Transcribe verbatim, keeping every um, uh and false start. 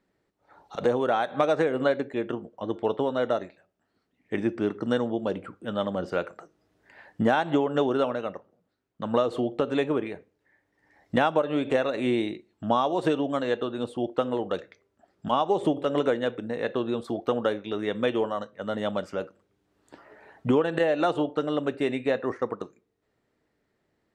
അദ്ദേഹം ഒരു ആത്മകഥ എഴുതുന്നതായിട്ട് കേട്ടിരുന്നു, അത് പുറത്തു വന്നതായിട്ട് അറിയില്ല. എഴുതി തീർക്കുന്നതിന് മുമ്പ് മരിച്ചു എന്നാണ് മനസ്സിലാക്കേണ്ടത്. ഞാൻ ജോണിനെ ഒരു തവണ കണ്ടിരുന്നു. നമ്മൾ ആ സൂക്തത്തിലേക്ക് വരിക. ഞാൻ പറഞ്ഞു ഈ കേരള ഈ മാവോ സേതുവാണ് ഏറ്റവും അധികം സൂക്തങ്ങൾ ഉണ്ടാക്കിയിട്ടുള്ളത്. മാവോ സൂക്തങ്ങൾ കഴിഞ്ഞാൽ പിന്നെ ഏറ്റവും അധികം സൂക്തം ഉണ്ടാക്കിയിട്ടുള്ളത് എം എ ജോണാണ് എന്നാണ് ഞാൻ മനസ്സിലാക്കുന്നത്. ജോണിൻ്റെ എല്ലാ സൂക്തങ്ങളിലും വെച്ച് എനിക്ക് ഏറ്റവും ഇഷ്ടപ്പെട്ടത്